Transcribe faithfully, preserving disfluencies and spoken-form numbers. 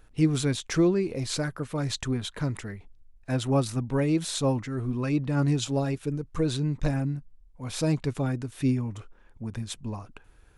He was as truly a sacrifice to his country as was the brave soldier who laid down his life in the prison pen or sanctified the field with his blood.